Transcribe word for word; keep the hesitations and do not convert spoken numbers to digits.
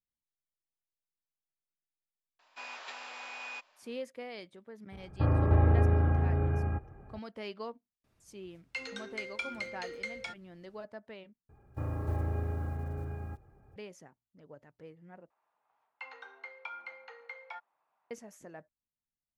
Sí, es que de hecho, pues Medellín son puras montañas. Como te digo, sí, como te digo como tal, en el Peñón de Guatapé, presa de Guatapé, es una represa hasta la